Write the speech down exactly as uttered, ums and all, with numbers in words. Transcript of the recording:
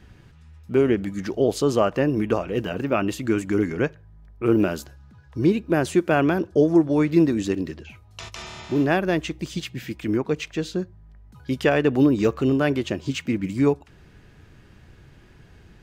Böyle bir gücü olsa zaten müdahale ederdi ve annesi göz göre göre ölmezdi. Mirikman Superman Overboyd'in de üzerindedir. Bu nereden çıktı hiçbir fikrim yok açıkçası. Hikayede bunun yakınından geçen hiçbir bilgi yok.